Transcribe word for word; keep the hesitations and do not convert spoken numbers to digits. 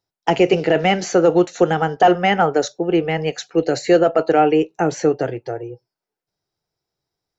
Aquest increment s'ha degut fonamentalment al descobriment i explotació de petroli al seu territori.